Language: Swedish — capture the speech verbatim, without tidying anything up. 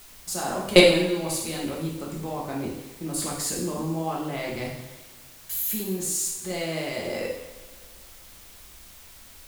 så här, okej, okay, nu måste vi ändå hitta tillbaka till, till någon slags normalläge. Finns det